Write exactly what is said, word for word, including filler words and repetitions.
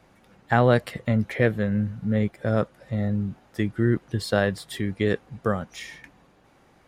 Alec and Kevin make up and the group decides to get brunch.